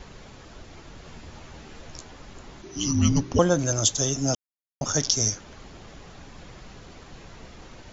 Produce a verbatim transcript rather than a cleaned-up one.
Замена поля для настольного хоккея.